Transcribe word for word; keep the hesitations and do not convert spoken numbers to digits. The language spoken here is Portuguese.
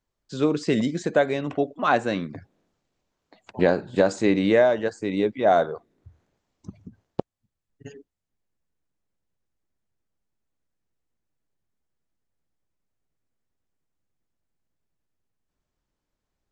Tesouro Selic você está ganhando um pouco mais ainda. Já, já seria, já seria viável.